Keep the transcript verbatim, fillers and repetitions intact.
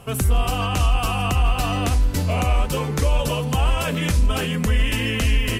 Довкола лагідна й ми.